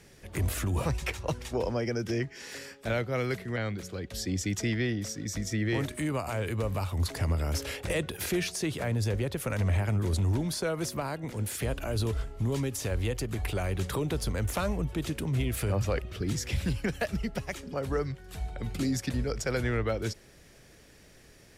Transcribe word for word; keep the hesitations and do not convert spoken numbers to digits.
im Flur. Oh mein Gott, what am I gonna do? And I'm kind of looking around, it's like C C T V, C C T V. Und überall Überwachungskameras. Ed fischt sich eine Serviette von einem herrenlosen Roomservice-Wagen und fährt also nur mit Serviette bekleidet runter zum Empfang und bittet um Hilfe. I was like, please, can you let me back in my room? And please, can you not tell anyone about this?